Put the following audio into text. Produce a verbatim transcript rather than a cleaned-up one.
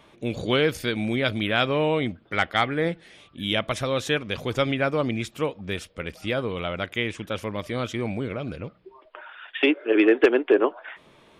Un juez muy admirado, implacable, y ha pasado a ser de juez admirado a ministro despreciado. La verdad que su transformación ha sido muy grande, ¿no? Sí, evidentemente, ¿no?